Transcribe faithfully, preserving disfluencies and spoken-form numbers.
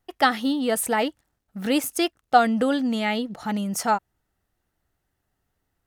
कहिलेकाहीँ यसलाई वृश्चिक तण्डुल न्याय भनिन्छ।